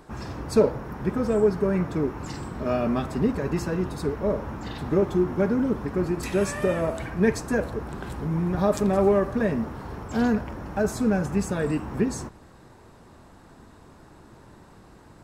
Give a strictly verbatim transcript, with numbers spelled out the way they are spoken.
So, because I was going to uh, Martinique, I decided to say, oh, to go to Guadeloupe, because it's just uh, next step, half an hour plane. And as soon as I decided this,